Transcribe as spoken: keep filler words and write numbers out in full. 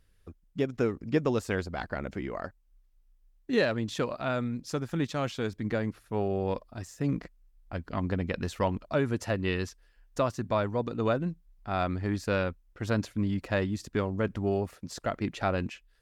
Give the give the listeners a background of who you are. Yeah, I mean, sure. Um, so the Fully Charged show has been going for, I think, I, I'm going to get this wrong, over ten years. Started by Robert Llewellyn, um, who's a presenter from the U K, used to be on Red Dwarf and Scrap Heap Challenge.